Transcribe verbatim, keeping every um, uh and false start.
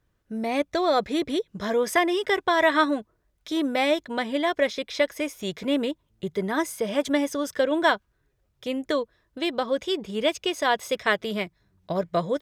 मैं तो अभी भी भरोसा नहीं कर पा रहा हूँ कि मैं एक महिला प्रशिक्षक से सीखने में इतना सहज महसूस करूँगा, किन्तु वे बहुत ही धीरज के साथ सिखाती हैं और बहुत